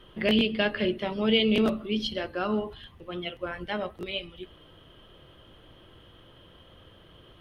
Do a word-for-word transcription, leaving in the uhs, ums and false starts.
Gahiga Kayitankore niwe wakurikiragaho mu Banyarwanda bakomeye muri Congo.